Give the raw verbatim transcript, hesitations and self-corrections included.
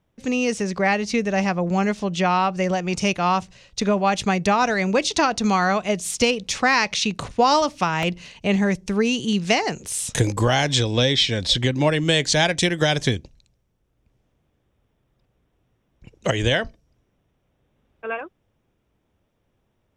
Tiffany is his gratitude that I have a wonderful job. They let me take off to go watch my daughter in Wichita tomorrow at state track. She qualified in her three events. Congratulations. Good morning, Mix. Attitude or gratitude? Are you there? Hello?